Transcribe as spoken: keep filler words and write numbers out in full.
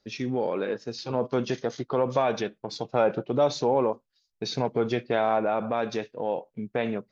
ci vuole. Se sono progetti a piccolo budget posso fare tutto da solo, se sono progetti a, a budget o impegno